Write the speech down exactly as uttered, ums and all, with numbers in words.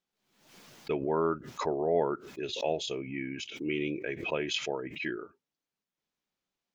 The word "kurort" is also used, meaning a place for a cure.